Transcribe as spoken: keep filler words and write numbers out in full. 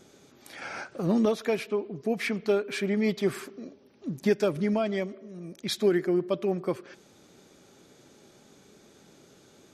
Ну, надо сказать, что, в общем-то, Шереметьев где-то вниманием историков и потомков